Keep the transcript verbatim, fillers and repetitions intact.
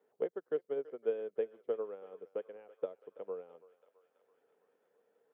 wait for Christmas, and then things will turn around. The second half stocks will come around.